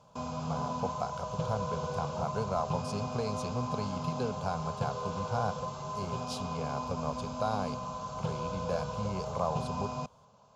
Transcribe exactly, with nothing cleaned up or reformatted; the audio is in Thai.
มาพบปะกับทุกท่านเป็นประจำผ่านเรื่องราวของเสียงเพลงเสียงดนตรีที่เดินทางมาจากภูมิภาคเอเชียตะวันออกเฉียงใต้หรือดินแดนที่เราสมมุติ